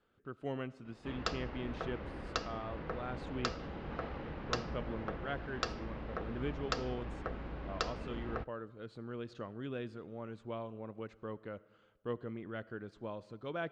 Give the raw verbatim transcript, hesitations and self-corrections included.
performance of the city championships uh, last week. Broke a couple of meet records, you won a couple individual golds. Uh, also, you were a part of uh, some really strong relays that won as well, and one of which broke a broke a meet record as well. So go back